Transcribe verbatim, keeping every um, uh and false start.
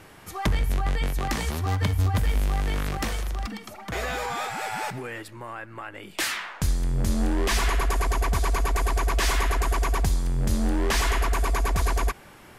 Where's my money?